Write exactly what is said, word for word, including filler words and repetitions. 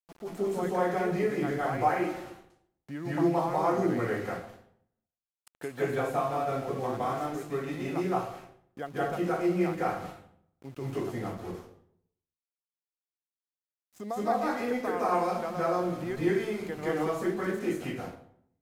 menyesuaikan diri dengan baik di rumah baru mereka. Kerjasama dan pengorbanan seperti inilah yang kita inginkan untuk Singapura. Semangat ini ketara dalam diri generasi perintis kita.